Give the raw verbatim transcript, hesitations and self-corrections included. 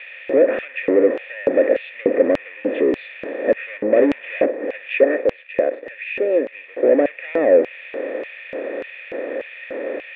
Grip would have sounded like a snake among inches, and from a muddy chest, a jackal's chest, have shamed me before my cows.